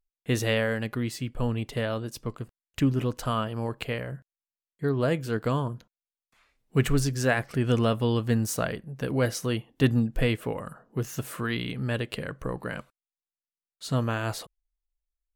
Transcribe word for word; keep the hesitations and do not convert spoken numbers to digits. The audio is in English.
his hair in a greasy ponytail that spoke of too little time or care. "Your legs are gone." Which was exactly the level of insight that Wesley didn't pay for with the free Medicare program. Some asshole.